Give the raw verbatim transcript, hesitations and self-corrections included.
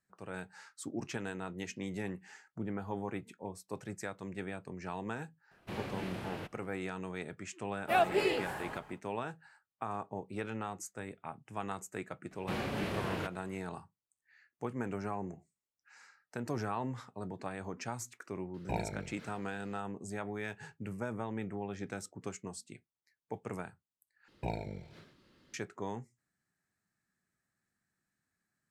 ktoré sú určené na dnešný deň. Budeme hovoriť o stotridsiatom deviatom žalme, potom o prvej Jánovej epištole a piatej kapitole a o jedenástej a dvanástej kapitole proroka Daniela. Poďme do žalmu. Tento žalm, alebo tá jeho časť, ktorú dneska čítame, nám zjavuje dve veľmi dôležité skutočnosti. Po prvé, všetko